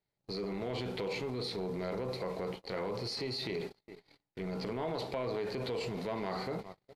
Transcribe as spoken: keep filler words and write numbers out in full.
за да може точно да се отмерва това, което трябва да се изсвири. При метронома спазвайте точно два маха